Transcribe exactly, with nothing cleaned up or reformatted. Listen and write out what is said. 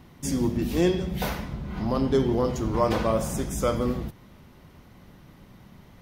We will be in. Monday we want to run about six, seven